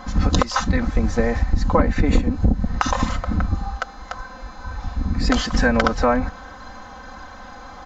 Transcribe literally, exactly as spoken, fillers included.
put these them things there. It's quite efficient. It seems to turn all the time.